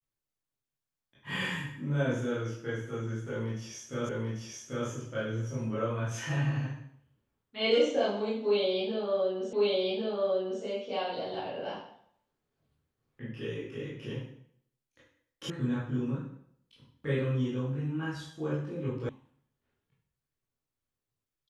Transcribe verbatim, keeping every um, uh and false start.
No, esas respuestas están muy chistosas, parecen bromas. Él está muy bueno, no sé de qué habla, la verdad. Okey, okey, okey. Que una pluma, pero ni el hombre más fuerte lo puede.